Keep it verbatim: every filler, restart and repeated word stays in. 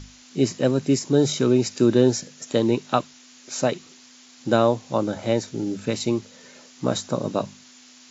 It's advertisement showing students standing upside down on their hands when refreshing, much talked about.